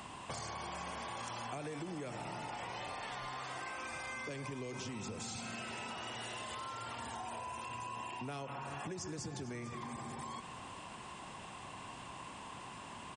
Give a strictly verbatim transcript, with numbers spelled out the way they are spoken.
Hallelujah. Thank you, Lord Jesus. Now, please listen to me.